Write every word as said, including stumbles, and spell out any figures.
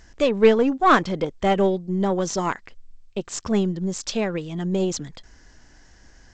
"They really wanted it, that old Noah's Ark!" exclaimed Miss Terry in amazement.